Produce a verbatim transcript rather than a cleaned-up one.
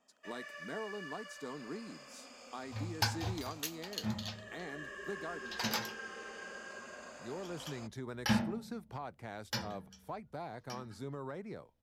like Marilyn Lightstone Reads, Idea City on the Air, and The Garden Show. You're listening to an exclusive podcast of Fight Back on Zoomer Radio.